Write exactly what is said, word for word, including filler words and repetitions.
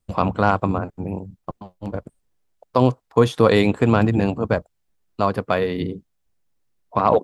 ความกล้าประมาณหนึ่งต้องแบบต้องพุชตัวเองขึ้นมานิดนึงเพื่อแบบเราจะไปคว้าโอ